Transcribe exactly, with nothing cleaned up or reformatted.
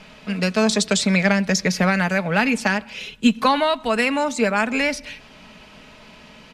de todos estos inmigrantes que se van a regularizar y cómo podemos llevarles